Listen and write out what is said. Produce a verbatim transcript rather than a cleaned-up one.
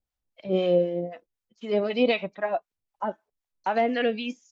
Ehm, ti devo dire che però a avendolo vis